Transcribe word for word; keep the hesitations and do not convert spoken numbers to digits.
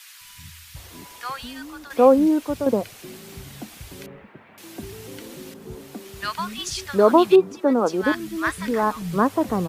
ということで、ロボフィッシュとのリベンジマッチはまさかの